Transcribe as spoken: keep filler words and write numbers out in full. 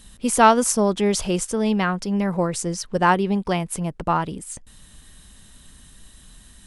He saw the soldiers hastily mounting their horses without even glancing at the bodies.